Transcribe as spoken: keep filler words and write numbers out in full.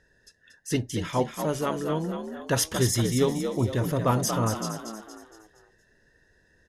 sind die Hauptversammlung, das Präsidium und der Verbandsrat.